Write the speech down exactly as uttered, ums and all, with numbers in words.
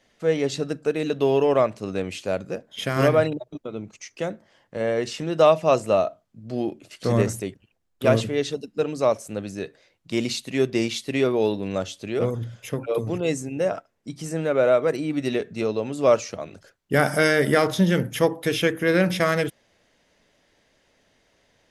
ve yaşadıklarıyla doğru orantılı demişlerdi. Buna ben Şahane. inanmıyordum küçükken. Ee, şimdi daha fazla bu fikri Doğru. destekliyorum. Yaş Doğru. ve yaşadıklarımız aslında bizi geliştiriyor, değiştiriyor ve olgunlaştırıyor. Doğru. Çok Ee, doğru. bu nezdinde ikizimle beraber iyi bir dili- diyalogumuz var şu anlık. Ya e, Yalçıncığım çok teşekkür ederim. Şahane bir